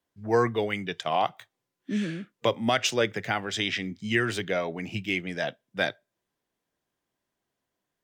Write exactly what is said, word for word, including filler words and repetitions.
we're going to talk. Mm-hmm. But much like the conversation years ago when he gave me that that